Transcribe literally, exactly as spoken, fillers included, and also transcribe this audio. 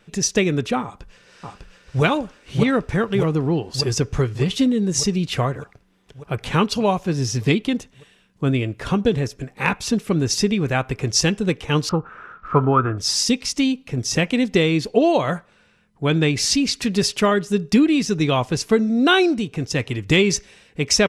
to stay in the job. Well, here what, apparently what, are the rules. What, There's a provision in the city charter. A council office is vacant when the incumbent has been absent from the city without the consent of the council for more than sixty consecutive days, or when they cease to discharge the duties of the office for ninety consecutive days, except